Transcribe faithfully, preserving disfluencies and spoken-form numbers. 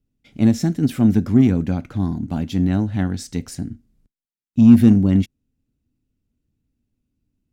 In a sentence from the grio dot com by Janelle Harris Dixon, even when